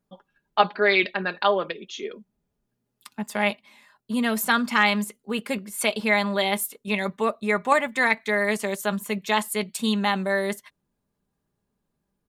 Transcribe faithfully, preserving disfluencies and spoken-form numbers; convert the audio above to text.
upgrade and then elevate you. That's right. You know, sometimes we could sit here and list, you know, bo- your board of directors or some suggested team members.